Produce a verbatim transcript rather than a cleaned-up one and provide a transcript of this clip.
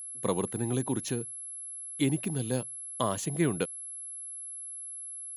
പ്രവർത്തനങ്ങളെക്കുറിച്ച് എനിക്ക് നല്ല ആശങ്കയുണ്ട്.